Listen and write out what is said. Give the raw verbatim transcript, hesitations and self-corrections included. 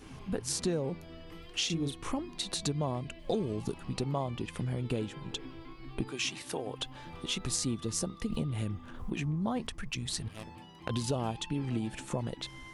But still, she was prompted to demand all that could be demanded from her engagement, because she thought that she perceived as something in him which might produce in him a desire to be relieved from it.